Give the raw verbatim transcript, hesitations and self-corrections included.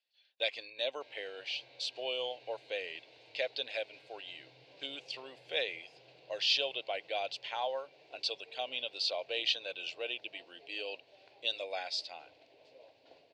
that can never perish, spoil, or fade, kept in heaven for you, who through faith are shielded by God's power until the coming of the salvation that is ready to be revealed in the last time.